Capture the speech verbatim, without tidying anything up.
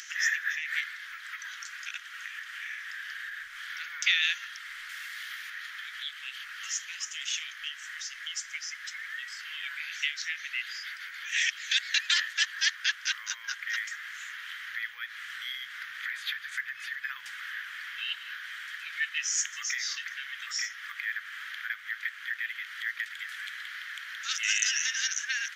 Yeah. This bastard shot me first and he's pressing charges. What a goddamn feminist. Oh, okay. We want me to press charges against you now. Oh, look at this. this okay, okay, okay, okay, Adam. Adam, you're, get, you're getting it. You're getting it, man. Yeah.